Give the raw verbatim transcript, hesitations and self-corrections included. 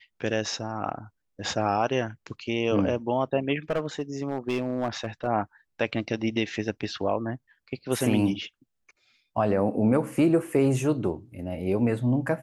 por essa, essa área, porque é Hum, bom até mesmo para você desenvolver uma certa técnica de defesa pessoal, né? O que que você me sim. diz? Olha, o, o meu filho fez judô, né? Eu mesmo nunca